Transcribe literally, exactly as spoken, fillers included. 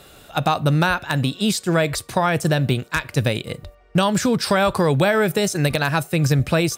about the map and the Easter eggs prior to them being activated. Now, I'm sure Treyarch are aware of this and they're going to have things in place